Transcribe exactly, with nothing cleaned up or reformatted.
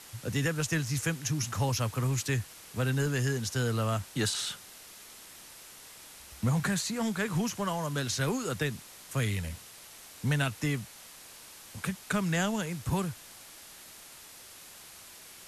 Og det er dem, der stiller de fem tusind kors op, kan du huske det? Var det nede ved Heden sted, eller hvad? Yes. Men hun kan sige, at hun kan ikke huske, hvornår hun har meldt sig ud af den forening. Men at det... Hun kan ikke komme nærmere ind på det.